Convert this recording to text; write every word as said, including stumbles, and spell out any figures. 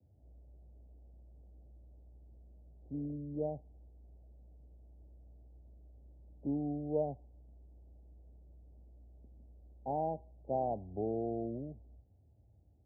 Tiga, dua, acabou.